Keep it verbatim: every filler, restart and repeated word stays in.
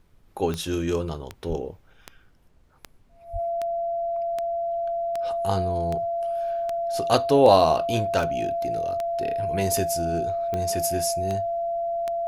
構重要なのと、あのあとはインタビューっていうのがあって、面接面接ですね。